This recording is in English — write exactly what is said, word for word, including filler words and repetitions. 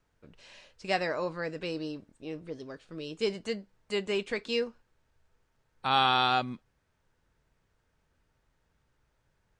together over the baby, you know, really worked for me. Did did did they trick you? Um,